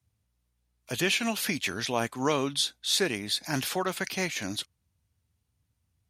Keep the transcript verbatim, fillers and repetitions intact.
Additional features like roads, cities, and fortifications